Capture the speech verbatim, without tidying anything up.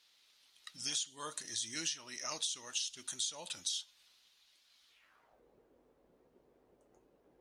This work is usually outsourced to consultants.